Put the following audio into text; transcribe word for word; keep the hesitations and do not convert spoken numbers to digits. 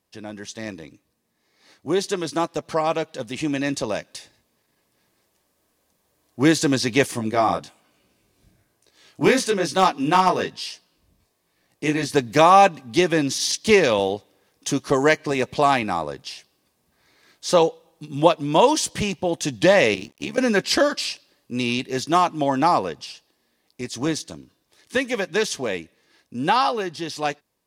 and understanding. Wisdom is not the product of the human intellect. Wisdom is a gift from God. Wisdom is not knowledge. It is the God-given skill to correctly apply knowledge. So what most people today, even in the church, need is not more knowledge. It's wisdom. Think of it this way. Knowledge is like